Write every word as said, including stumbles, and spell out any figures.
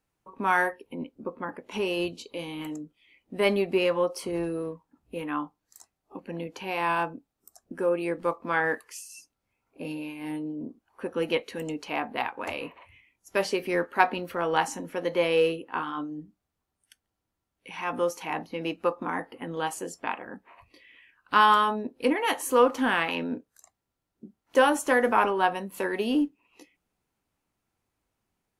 bookmark and bookmark a page, and then you'd be able to, you know, open a new tab, go to your bookmarks, and quickly get to a new tab that way. Especially if you're prepping for a lesson for the day, um, have those tabs maybe bookmarked, and less is better. Um, internet slow time does start about eleven thirty.